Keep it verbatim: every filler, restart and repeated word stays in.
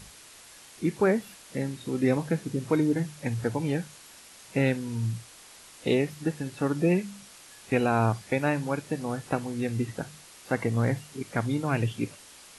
Y pues, en su, digamos que en su tiempo libre, entre comillas, eh, es defensor de que la pena de muerte no está muy bien vista. O sea, que no es el camino a elegir.